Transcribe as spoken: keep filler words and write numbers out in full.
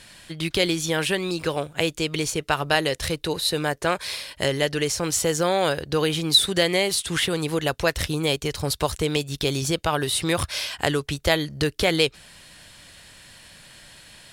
Du Calaisis, un jeune migrant a été blessé par balle très tôt ce matin. L'adolescent de seize ans, d'origine soudanaise, touché au niveau de la poitrine, a été transporté médicalisé par le SMUR à l'hôpital de Calais.